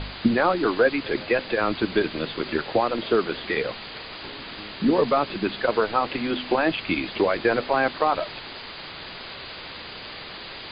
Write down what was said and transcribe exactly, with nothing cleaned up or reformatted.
Now you're ready to get down to business with your quantum service scale. You're about to discover how to use flash keys to identify a product,